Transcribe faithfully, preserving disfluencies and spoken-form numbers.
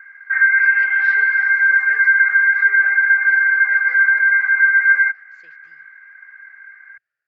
In addition, programs are also run to raise awareness about commuters' safety.